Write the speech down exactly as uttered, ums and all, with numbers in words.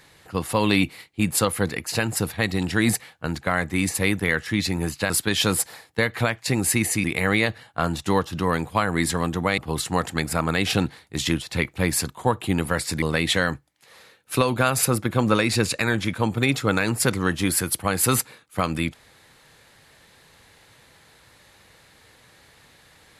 Foley, he'd suffered extensive head injuries, and Gardaí say they are treating his death suspicious. They're collecting C C T V area and door-to-door inquiries are underway. Post-mortem examination is due to take place at Cork University later. Flowgas has become the latest energy company to announce it will reduce its prices from the